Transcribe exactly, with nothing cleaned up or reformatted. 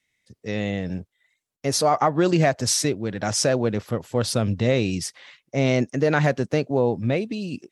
And and so I, I really had to sit with it. I sat with it for, for some days. And, and then I had to think, well, maybe